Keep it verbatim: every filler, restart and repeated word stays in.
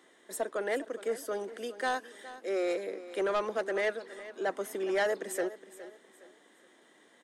conversar con él, porque eso implica eh, que no vamos a tener la posibilidad de presentar